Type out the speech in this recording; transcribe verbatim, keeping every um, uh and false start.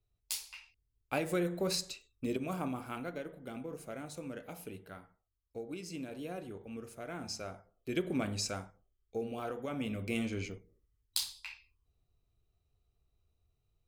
Ivory Coast ni rimwe aha mahanga agarikugamba Orufaransa omuri Africa, obwo izina ryaryo omu Rufaransa ririkumanyisa omwaro gw'amaino g'enjojo.